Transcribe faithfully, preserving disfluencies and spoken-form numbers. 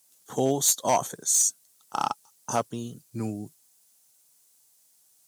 Post Office, uh, Happy New